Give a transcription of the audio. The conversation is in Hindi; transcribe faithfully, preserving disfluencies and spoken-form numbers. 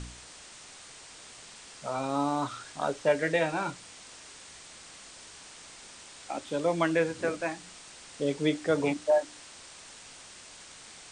आ, आज सैटरडे है ना। आ, चलो मंडे से चलते हैं, एक वीक का घूम के आए।